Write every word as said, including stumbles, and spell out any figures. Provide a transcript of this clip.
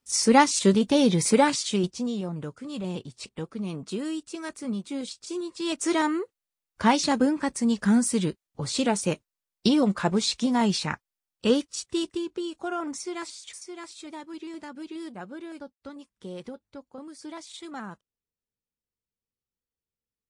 スラッシュディテールスラッシュいちによんろくにぜろいちろくねんじゅういちがつにじゅうしちにち閲覧会社分割に関するお知らせ。イオン株式会社。エイチティーティーピーコロンスラッシュスラッシュダブリューダブリューダブリュードット日経ドットコムスラッシュマー